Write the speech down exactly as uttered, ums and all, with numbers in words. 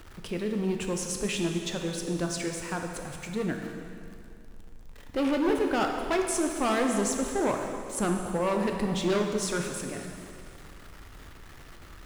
placated a mutual suspicion of each other's industrious habits after dinner. They had never got quite so far as this before. Some quarrel had congealed the surface again.